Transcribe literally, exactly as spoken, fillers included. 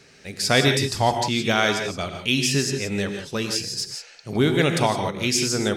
Excited to talk to you guys about aces and their places. And we're going to talk about aces and their